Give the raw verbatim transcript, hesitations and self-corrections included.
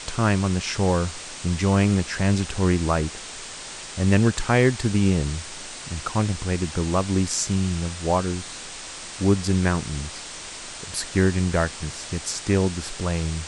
time on the shore, enjoying the transitory light, and then retired to the inn and contemplated the lovely scene of waters, woods, and mountains, obscured in darkness, yet still displaying